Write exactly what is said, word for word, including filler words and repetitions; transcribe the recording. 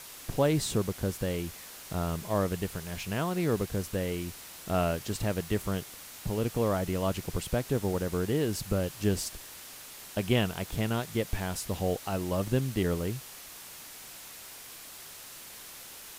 place, or because they um, are of a different nationality, or because they uh, just have a different political or ideological perspective, or whatever it is. But just, again, I cannot get past the whole, I love them dearly.